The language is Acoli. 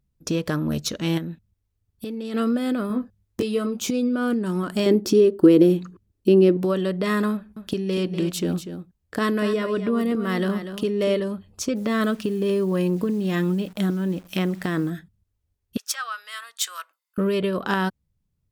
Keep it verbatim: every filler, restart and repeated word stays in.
tye ka ngweco en. I nino meno pi yomcwiny ma onongo en tye kwede inge bwolo dano ki lee ducu. Kan oyabo dwone malo ki lelo ci dano ki lee weng guniang ni enoni en kana. I cawa meno cut rego oa